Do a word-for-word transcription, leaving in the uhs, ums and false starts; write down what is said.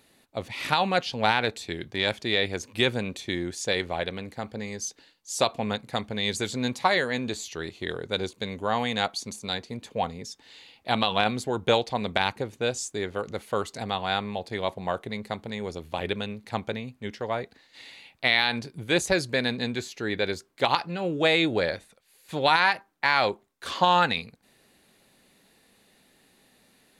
of how much latitude the F D A has given to, say, vitamin companies, supplement companies. There's an entire industry here that has been growing up since the nineteen twenties. M L Ms were built on the back of this. The, the first M L M, multi-level marketing company, was a vitamin company, Nutrilite. And this has been an industry that has gotten away with flat out conning